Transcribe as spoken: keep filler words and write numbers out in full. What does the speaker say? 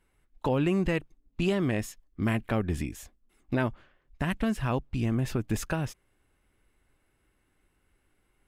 calling their P M S mad cow disease. Now, that was how P M S was discussed.